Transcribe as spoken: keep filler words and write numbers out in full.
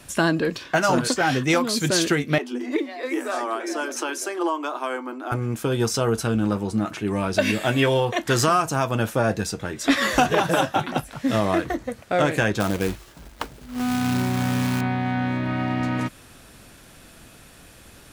Standard. An old so, standard, the Oxford standard. Street medley. Yeah, exactly. Yeah, all right. So, so sing along at home and, and feel your serotonin levels naturally rise and your, and your desire to have an affair dissipates. Yes, all right. All right. Okay, Genevieve.